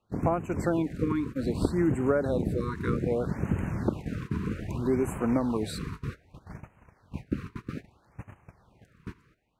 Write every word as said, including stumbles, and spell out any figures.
Pontchartrain Point is a huge redhead flock out there. We'll do this for numbers.